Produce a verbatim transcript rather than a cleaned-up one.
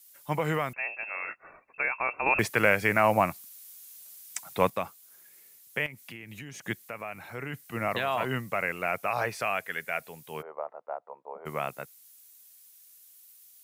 Onpa hyvä. Pistelee siinä oman tuota, penkkiin jyskyttävän ryppynarvonsa ympärillä, että ai saakeli, tää tuntuu hyvältä, tää tuntuu hyvältä.